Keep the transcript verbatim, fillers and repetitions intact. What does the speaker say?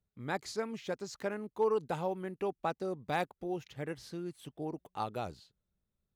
Maxim شَتَسکخَنن کوٚر دَہو مِنٹَو پتہٕ بیک پوسٹ ہیڈرٕ سۭتۍ سکورُک آغاز۔